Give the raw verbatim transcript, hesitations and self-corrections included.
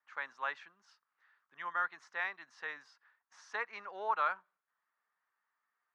translations. The New American Standard says, set in order